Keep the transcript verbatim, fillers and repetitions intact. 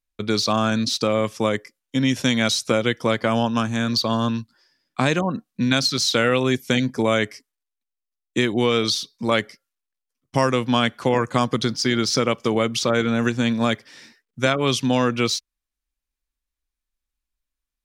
design stuff, like anything aesthetic, like I want my hands on. I don't necessarily think like it was like part of my core competency to set up the website and everything. Like that was more just